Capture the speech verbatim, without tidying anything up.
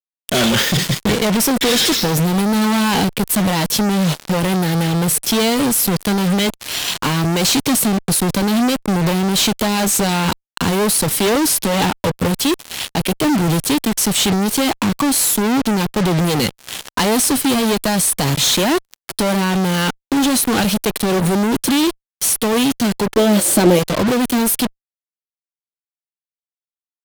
Áno. Ja by som tu ešte poznamenala, keď sa vrátime hore na námestie Sultanahmet a mešita Sultanahmet, nová mešita z Hagia Sofiou stoja oproti a keď tam budete, tak si všimnite, ako sú napodobnené. Hagia Sofia je tá staršia, ktorá má úžasnú architektúru vnútri, stojí tá kupola sama, je to obrovitánsky